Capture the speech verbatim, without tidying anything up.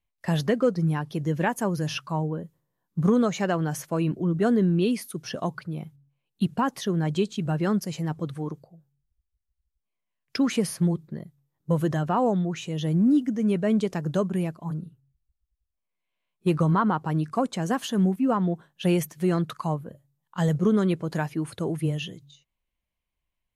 Każdego dnia, kiedy wracał ze szkoły, Bruno siadał na swoim ulubionym miejscu przy oknie i patrzył na dzieci bawiące się na podwórku. Czuł się smutny, bo wydawało mu się, że nigdy nie będzie tak dobry jak oni. Jego mama, pani Kocia, zawsze mówiła mu, że jest wyjątkowy, ale Bruno nie potrafił w to uwierzyć.